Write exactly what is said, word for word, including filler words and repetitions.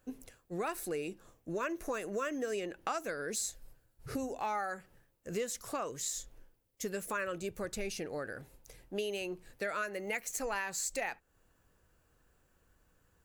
roughly one point one million others who are this close to the final deportation order, meaning they're on the next to last step.